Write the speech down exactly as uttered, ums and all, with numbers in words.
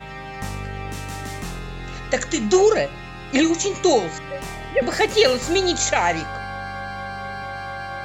Так ты дура или очень толстая? Я бы хотела сменить шарик.